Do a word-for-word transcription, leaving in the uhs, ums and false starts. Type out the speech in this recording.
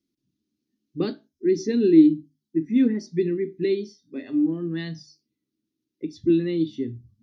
But recently, the view has been replaced by a more nuanced explanation.